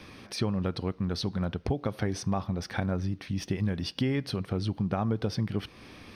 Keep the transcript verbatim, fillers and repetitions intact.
Aktion unterdrücken, das sogenannte Pokerface machen, dass keiner sieht, wie es dir innerlich geht und versuchen damit das in den Griff